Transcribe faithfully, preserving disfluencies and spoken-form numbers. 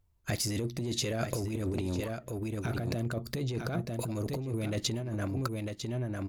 akizire kutegekera obwire buringwa akatandika kutegeka omu rukumi rwenda kinaana na